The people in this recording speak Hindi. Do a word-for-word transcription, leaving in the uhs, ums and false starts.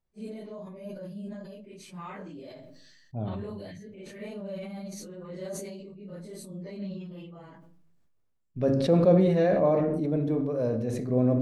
जी ने तो हमें कहीं ना कहीं पिछाड़ दिया है। हम हाँ। लोग ऐसे पिछड़े हुए हैं इस वजह से, क्योंकि बच्चे सुनते ही नहीं है कई बार। बच्चों का भी है, और इवन जो अ, जैसे ग्रोन